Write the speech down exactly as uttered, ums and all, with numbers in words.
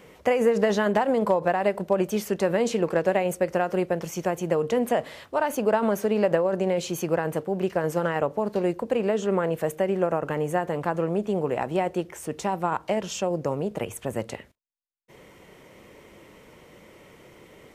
treizeci de jandarmi în cooperare cu polițiști suceveni și lucrători ai Inspectoratului pentru Situații de Urgență vor asigura măsurile de ordine și siguranță publică în zona aeroportului cu prilejul manifestărilor organizate în cadrul mitingului aviatic Suceava Air Show două mii treisprezece.